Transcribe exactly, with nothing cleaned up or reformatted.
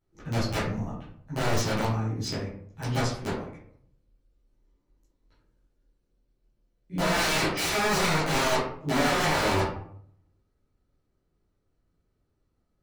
It doesn't take a lot. And guys, I don't know how you say, I just feel like it. You're choosing out